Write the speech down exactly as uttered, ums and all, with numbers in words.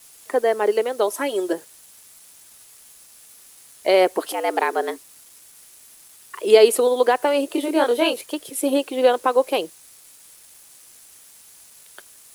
Cadê a Marília Mendonça ainda? É, porque ela é braba, né? E aí, em segundo lugar, tá o Henrique e Juliano. Gente, o que que esse Henrique e Juliano pagou quem?